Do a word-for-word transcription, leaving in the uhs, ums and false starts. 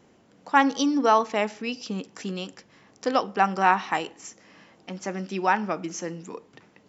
Kwan In Welfare Free Clinic Telok Blangah Heights and Seventy One Robinson Road